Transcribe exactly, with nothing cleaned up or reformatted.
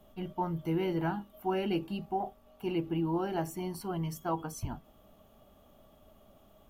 El Pontevedra fue el equipo que le privó del ascenso en esta ocasión.